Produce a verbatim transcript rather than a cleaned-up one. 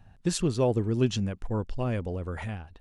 This was all the religion that poor Pliable ever had.